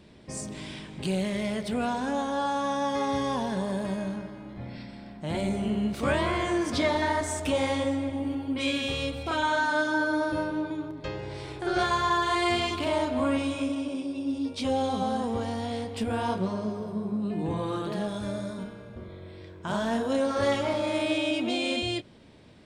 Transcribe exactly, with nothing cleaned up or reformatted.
Get rough, and friends just can't be found. Like every joy where trouble water, I will lay